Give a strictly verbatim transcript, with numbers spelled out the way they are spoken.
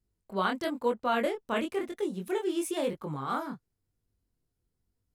Quantum கோட்பாடு படிக்கிறதுக்கு இவ்வளவு ஈஸியா இருக்குமா?